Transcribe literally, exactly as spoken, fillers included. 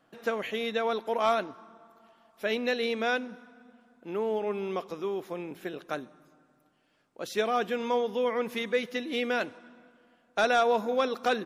التوحيد والقرآن، فإن الإيمان نور مقذوف في القلب وسراج موضوع في بيت الإيمان، ألا وهو القلب،